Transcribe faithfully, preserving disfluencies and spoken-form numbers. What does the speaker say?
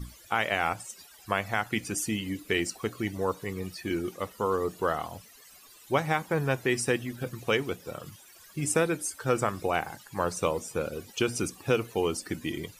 I asked, my happy-to-see-you face quickly morphing into a furrowed brow. What happened that they said you couldn't play with them? He said it's because I'm black, Marcel said, just as pitiful as could be.